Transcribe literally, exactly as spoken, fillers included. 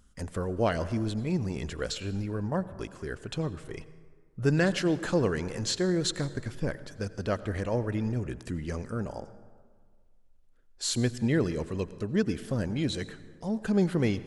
and for a while he was mainly interested in the remarkably clear photography, the natural coloring and stereoscopic effect that the doctor had already noted through young Ernol. Smith nearly overlooked the really fine music, all coming from a